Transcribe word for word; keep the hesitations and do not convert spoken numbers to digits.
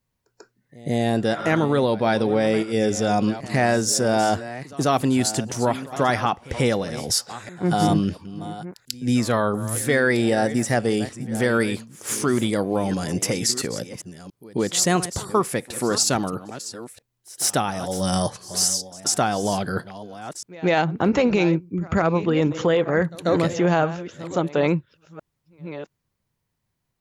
And uh, Amarillo, by the way, is um, has uh, is often used to dry, dry hop pale ales. Um, these are very uh, these have a very fruity aroma and taste to it, which sounds perfect for a summer style uh, s- style lager. Yeah, I'm thinking probably in flavor, okay. Unless you have something.